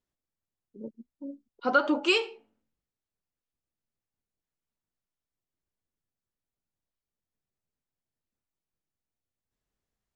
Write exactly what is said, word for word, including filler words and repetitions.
바다 토끼?